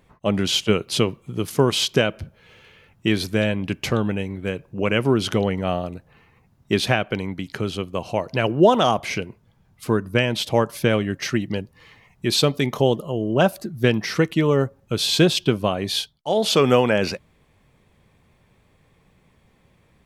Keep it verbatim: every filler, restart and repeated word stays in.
Understood. So the first step is then determining that whatever is going on is happening because of the heart. Now, one option for advanced heart failure treatment is something called a left ventricular assist device, also known as